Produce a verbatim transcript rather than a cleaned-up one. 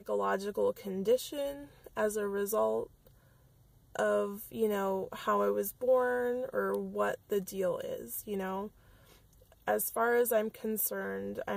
psychological condition as a result of, you know, how I was born or what the deal is, you know. As far as I'm concerned, I'm